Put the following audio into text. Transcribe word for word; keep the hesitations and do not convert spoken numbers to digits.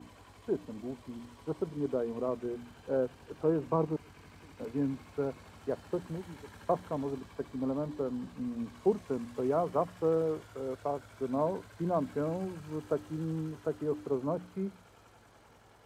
czy jestem głupi, że sobie nie dają rady. To jest bardzo więc jak ktoś mówi, że stawka może być takim elementem twórczym, to ja zawsze tak, no, spinam się w, takim, w takiej ostrożności.